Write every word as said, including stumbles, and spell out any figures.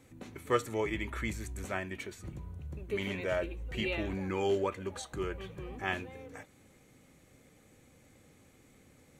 first of all, it increases design literacy, Definitely. meaning that people yeah. know what looks good, mm-hmm. and